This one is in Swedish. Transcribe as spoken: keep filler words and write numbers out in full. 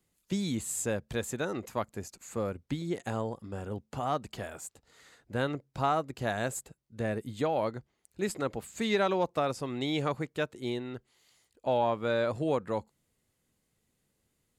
vicepresident faktiskt för B L Metal Podcast. Den podcast där jag lyssnar på fyra låtar som ni har skickat in av eh, hårdrock